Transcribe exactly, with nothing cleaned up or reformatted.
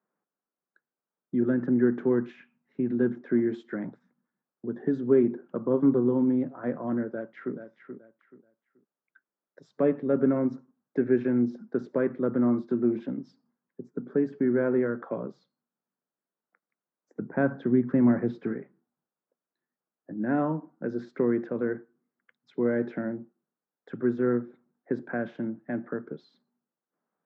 You lent him your torch, he lived through your strength. With his weight above and below me, I honor that truth, that truth, that truth, that truth. Despite Lebanon's divisions, despite Lebanon's delusions, it's the place we rally our cause. It's the path to reclaim our history. And now, as a storyteller, it's where I turn to preserve his passion and purpose.